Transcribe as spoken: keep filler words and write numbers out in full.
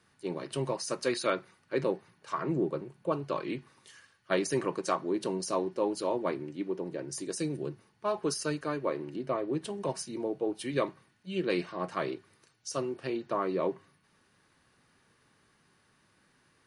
認為中國實際上喺度袒護緊軍隊。喺星期六嘅集會仲受到咗維吾爾活動人士嘅聲援，包括世界維吾爾大會中國事務部主任伊利夏提，身披帶有